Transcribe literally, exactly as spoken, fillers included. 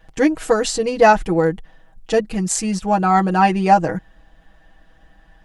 Drink first and eat afterward." Judkins seized one arm and I the other.